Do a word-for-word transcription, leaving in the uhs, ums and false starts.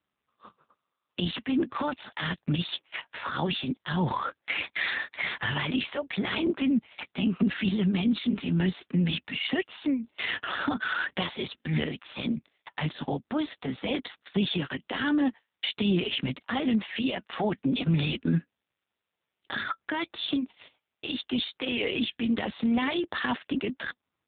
Ich bin kurzatmig, Frauchen auch. Weil ich so klein bin, denken viele Menschen, sie müssten mich beschützen. Das ist Blödsinn. Als robuste, selbstsichere Dame stehe ich mit allen vier Pfoten im Leben. Ach Göttchen, ich gestehe, ich bin das leibhaftige